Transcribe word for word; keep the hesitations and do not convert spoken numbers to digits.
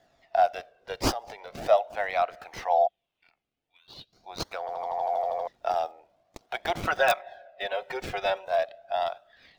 uh, that, that something that felt very out of control was, was going on. Um, but good for them, you know, good for them that uh,